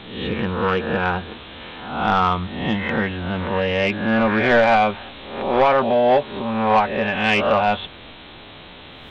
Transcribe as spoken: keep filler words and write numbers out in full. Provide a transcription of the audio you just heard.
like that. Um, encourages them to lay eggs. And then over here I have a water bowl. When we're locked in at night, they'll have